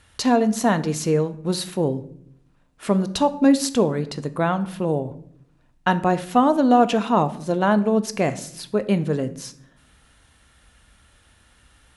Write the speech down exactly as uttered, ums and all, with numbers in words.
Tell in Sandyseal was full, from the topmost story to the ground floor, and by far the larger half of the landlord's guests were invalids.